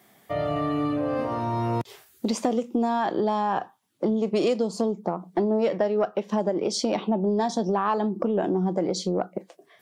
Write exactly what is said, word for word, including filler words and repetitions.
رسالتنا للي بإيده سلطة إنه يقدر يوقف هذا الإشي. إحنا بنناشد العالم كله إنه هذا الإشي يوقف.